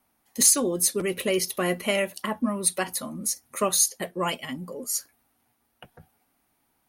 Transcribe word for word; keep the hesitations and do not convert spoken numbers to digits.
The swords were replaced by a pair of admiral's batons crossed at right angles.